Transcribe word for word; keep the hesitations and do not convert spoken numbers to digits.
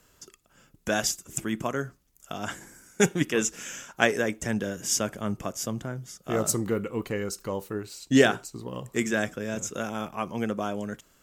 best three putter uh, because I, I tend to suck on putts sometimes. You uh, got some good okayest golfers. Yeah, as well. Exactly. That's yeah. uh, I'm, I'm going to buy one or two